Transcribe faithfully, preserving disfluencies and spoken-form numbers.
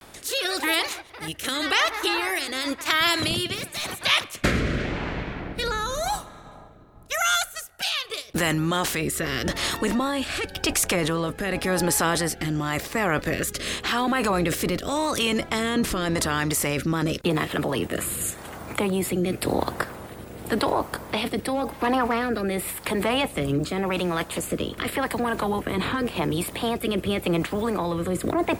Children, you come back here and untie me this instant! Hello? You're all suspended! Then Muffy said, with my hectic schedule of pedicures, massages, and my therapist, how am I going to fit it all in and find the time to save money? You're not gonna believe this. They're using the dog. The dog. They have the dog running around on this conveyor thing, generating electricity. I feel like I want to go over and hug him. He's panting and panting and drooling all over the place. Why don't they